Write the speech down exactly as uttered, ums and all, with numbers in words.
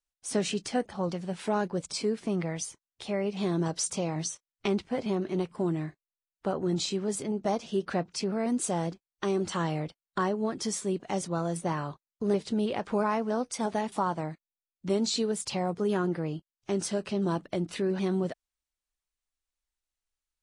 So she took hold of the frog with two fingers, carried him upstairs, and put him in a corner. But when she was in bed he crept to her and said, "I am tired, I want to sleep as well as thou, lift me up or I will tell thy father." Then she was terribly angry, and took him up and threw him with